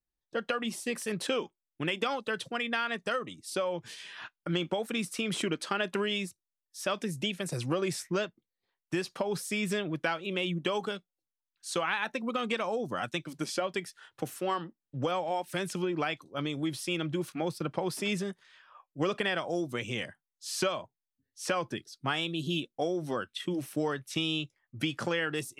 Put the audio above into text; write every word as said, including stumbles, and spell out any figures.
they're thirty-six and two. When they don't, they're twenty-nine and thirty. So, I mean, both of these teams shoot a ton of threes. Celtics defense has really slipped this postseason without Ime Udoka. So I, I think we're going to get an over. I think if the Celtics perform well offensively, like, I mean, we've seen them do for most of the postseason, we're looking at an over here. So, Celtics, Miami Heat, over two fourteen. Be clear, this